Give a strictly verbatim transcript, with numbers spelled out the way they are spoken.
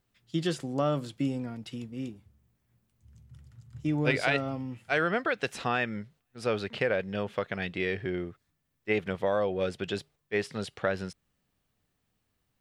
He just loves being on T V. He was. Like, I, um, I remember at the time, because I was a kid, I had no fucking idea who Dave Navarro was, but just based on his presence,